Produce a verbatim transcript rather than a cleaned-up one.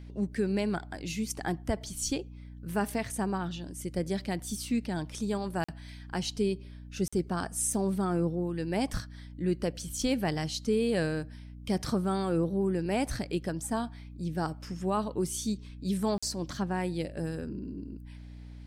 ou que même juste un tapissier va faire sa marge. C'est-à-dire qu'un tissu qu'un client va acheter, je sais pas, cent vingt euros le mètre, le tapissier va l'acheter euh, quatre-vingts euros le mètre, et comme ça, il va pouvoir aussi, il vend son travail euh,